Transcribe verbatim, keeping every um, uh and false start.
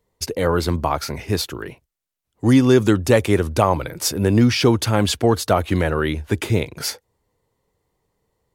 eras in boxing history. Relive their decade of dominance in the new Showtime sports documentary, The Kings.